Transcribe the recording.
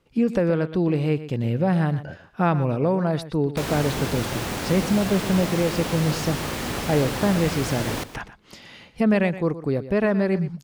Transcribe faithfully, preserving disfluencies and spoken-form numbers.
Iltayöllä tuuli heikkenee vähän, aamulla lounaistuulta kaksitoista seitsemäntoista metriä sekunnissa, ajoittain vesisadetta. Ja merenkurkku ja perämeri